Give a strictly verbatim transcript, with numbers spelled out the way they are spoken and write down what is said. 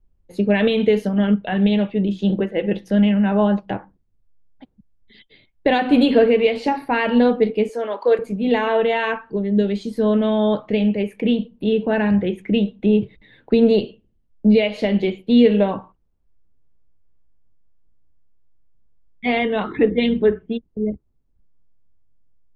sicuramente sono al- almeno più di cinque sei persone in una volta. Però ti dico che riesci a farlo perché sono corsi di laurea dove ci sono trenta iscritti, quaranta iscritti, quindi riesci a gestirlo. Eh no, così è impossibile.